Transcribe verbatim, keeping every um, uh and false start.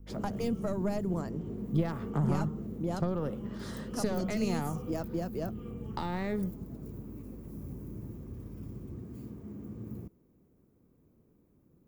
An infrared one. Yeah. Uh-huh. Yep. Yep. Totally. Couple so anyhow. G's. Yep. Yep. Yep. I've.